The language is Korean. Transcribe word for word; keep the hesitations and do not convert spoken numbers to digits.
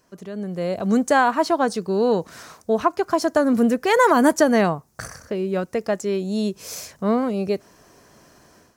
드렸는데 문자 하셔가지고 오, 합격하셨다는 분들 꽤나 많았잖아요. 크, 여태까지 이 어, 이게